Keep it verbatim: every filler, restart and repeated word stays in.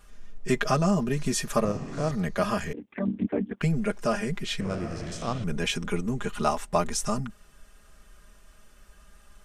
एक आला अमरीकी सफारतकार ने कहा है यकीन रखता है कि शिमाली वज़ीरिस्तान में दहशतगर्दों के खिलाफ पाकिस्तान